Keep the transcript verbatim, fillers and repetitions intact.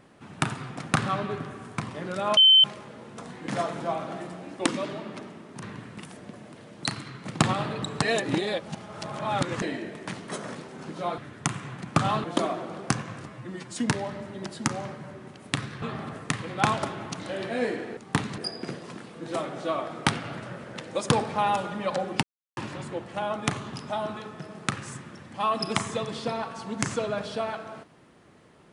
Pound it, in and out. Good job, good job. Let's go another one. Pound it. Yeah, yeah. Pound it. Good job. Pound it. Good job. Give me two more. Give me two more. In and out. Hey, hey. Good job, good job. Let's go pound. Give me an over. Let's go pound it, pound it, pound it. Let's sell a shot. Let's really sell that shot.